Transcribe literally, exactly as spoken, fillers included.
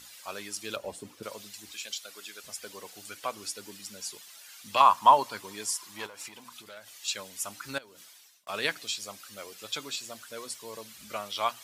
ale jest wiele osób, które od dwa tysiące dziewiętnastego roku wypadły z tego biznesu. Ba, mało tego, jest wiele firm, które się zamknęły. Ale jak to się zamknęły? Dlaczego się zamknęły, skoro branża